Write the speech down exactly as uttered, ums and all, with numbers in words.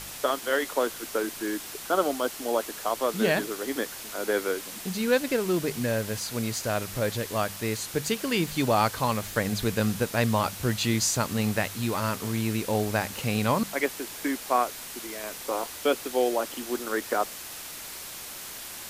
So I'm very close with those dudes. It's kind of almost more like a cover than yeah. it is a remix, you know, their version. Do you ever get a little bit nervous when you start a project like this, particularly if you are kind of friends with them, that they might produce something that you aren't really all that keen on? I guess there's two parts to the answer. First of all, like, you wouldn't reach out